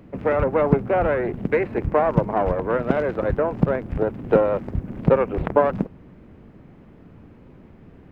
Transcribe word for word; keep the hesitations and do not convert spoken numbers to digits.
Apparently, well, we've got a basic problem, however, and that is I don't think that uh, Senator Sparks